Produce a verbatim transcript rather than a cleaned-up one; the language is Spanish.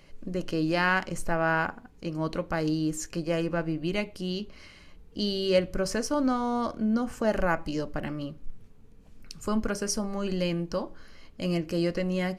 de que ella estaba en otro país, que ella iba a vivir aquí, y el proceso no, no fue rápido para mí. Fue un proceso muy lento en el que yo tenía